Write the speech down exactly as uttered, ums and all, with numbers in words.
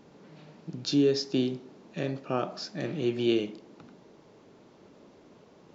G S T N Parks and A V A